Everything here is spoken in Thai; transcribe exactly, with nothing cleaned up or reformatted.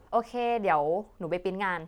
โอเคเดี๋ยวหนูไปปริ้นงาน